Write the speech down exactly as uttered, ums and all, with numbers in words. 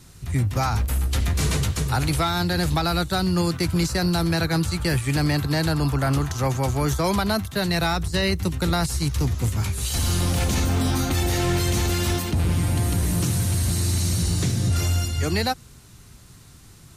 Cuba. Ary ny vahandrany avy malalatrany no teknisianina miaraka amintsika Juina Miandrinena no mbola n'olotro zao vaovao izao manatitra ny araha aby izay tompoko lahy sy tompoko vavy. Eo amin'ny